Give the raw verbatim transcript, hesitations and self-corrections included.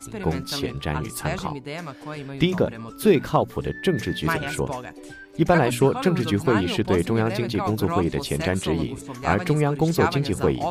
仅供前瞻与参考。第一个，最靠谱的政治局怎么说？一般来说，政治局会议是对中央经济工作会议的前瞻指引，而中央工作经济会议